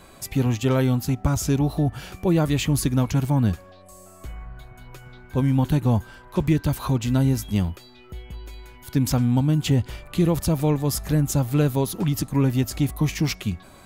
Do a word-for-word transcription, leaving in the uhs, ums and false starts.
W wyspie rozdzielającej pasy ruchu pojawia się sygnał czerwony. Pomimo tego kobieta wchodzi na jezdnię. W tym samym momencie kierowca Volvo skręca w lewo z ulicy Królewieckiej w Kościuszki.